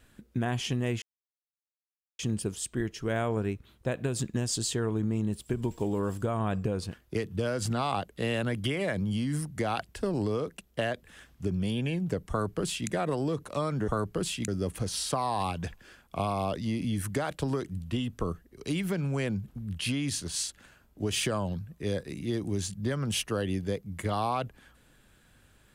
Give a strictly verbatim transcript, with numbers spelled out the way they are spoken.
machinations of spirituality, that doesn't necessarily mean it's biblical or of God, does it? It does not. And again, you've got to look at the meaning, the purpose. You got to look under purpose, you, the facade. Uh, you, you've got to look deeper. Even when Jesus was shown, it, it was demonstrated that God